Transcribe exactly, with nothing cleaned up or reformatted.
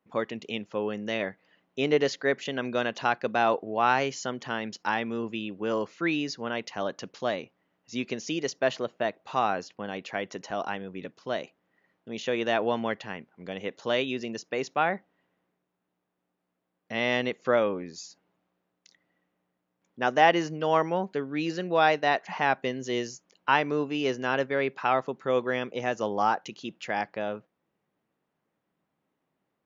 important info in there. In the description, I'm going to talk about why sometimes iMovie will freeze when I tell it to play. As you can see, the special effect paused when I tried to tell iMovie to play. Let me show you that one more time. I'm going to hit play using the spacebar, and it froze. Now that is normal. The reason why that happens is iMovie is not a very powerful program. It has a lot to keep track of.